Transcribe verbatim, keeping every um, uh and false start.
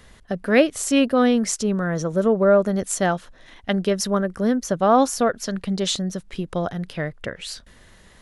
A great seagoing steamer is a little world in itself and gives one a glimpse of all sorts and conditions of people and characters.